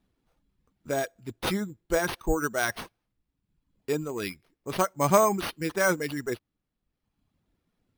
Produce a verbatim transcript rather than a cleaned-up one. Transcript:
that the two best quarterbacks in the league, let's talk Mahomes, his dad was Major League Baseball.